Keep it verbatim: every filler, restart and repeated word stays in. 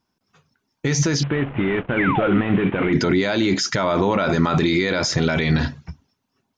Esta especie es habitualmente territorial y excavadora de madrigueras en la arena.